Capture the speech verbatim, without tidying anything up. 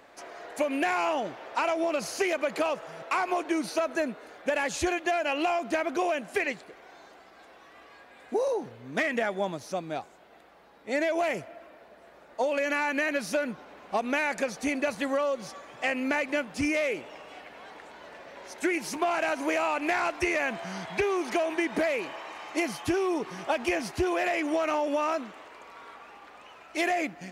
From now on, I don't want to see it because I'm going to do something that I should have done a long time ago and finished it. Woo, man, that woman's something else. Anyway, Ole and Ian Anderson, America's Team Dusty Rhodes, and Magnum T A. Street smart as we are, now then, dude's gonna be paid. It's two against two, it ain't one-on-one. It ain't